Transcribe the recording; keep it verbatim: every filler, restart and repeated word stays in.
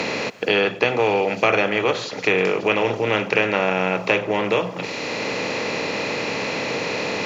Eh, tengo un par de amigos que, bueno, uno entrena taekwondo.